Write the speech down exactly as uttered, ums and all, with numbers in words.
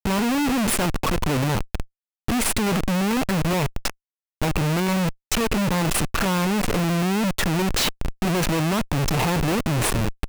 Gathering himself quickly up, he stood near erect, like a man taken by surprise and a need to which he was reluctant to have witnesses.